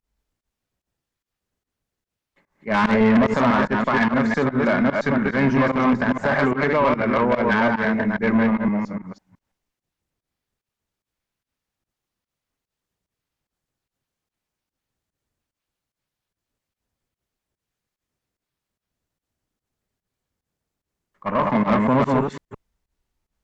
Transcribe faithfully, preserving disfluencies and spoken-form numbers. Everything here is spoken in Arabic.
يعني مثلا هتدفع نفس ال نفس الرينج مثلا بتاع الساحل وكده، ولا اللي هو العادي يعني البير مينيمم مثلا بس؟ كان رقم ألف ونص.